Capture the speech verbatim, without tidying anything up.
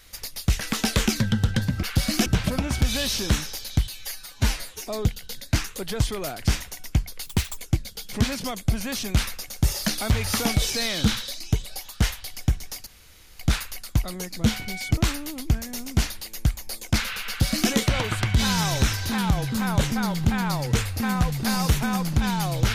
From this position, oh, oh, just relax. From this my position, I make some stand. I make my peace, oh, man. And it goes pow, pow, pow, pow, pow, pow, pow, pow, pow.